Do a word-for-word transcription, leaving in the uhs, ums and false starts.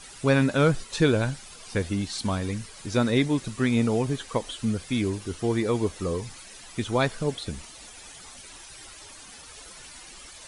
When an earth-tiller, said he, smiling, is unable to bring in all his crops from the field before the overflow, his wife helps him.